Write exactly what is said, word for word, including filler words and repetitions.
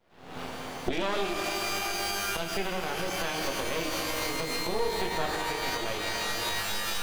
We all consider and understand that the health is the most important thing in life.